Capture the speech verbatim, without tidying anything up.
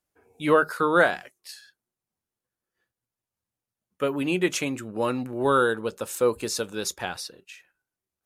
You're correct. But we need to change one word with the focus of this passage.